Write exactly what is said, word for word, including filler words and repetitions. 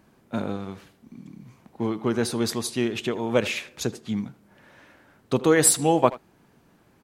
kvůli té souvislosti ještě o verš předtím. Toto je smlouva,